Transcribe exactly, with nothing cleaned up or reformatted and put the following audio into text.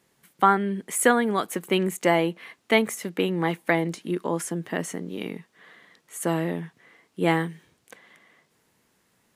fun, selling lots of things day. Thanks for being my friend, you awesome person, you. So, yeah.